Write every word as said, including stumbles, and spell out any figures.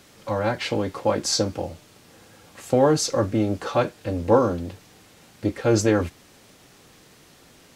are actually quite simple. Forests are being cut and burned because they are